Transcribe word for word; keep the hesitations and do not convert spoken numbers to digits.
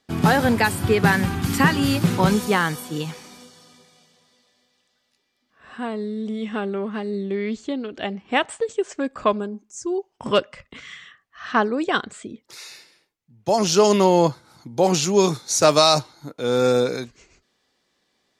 euren Gastgebern Tali und Janzi. Hallihallo, hallöchen und ein herzliches Willkommen zurück. Hallo Janzi. Buongiorno, bonjour, ça va, äh,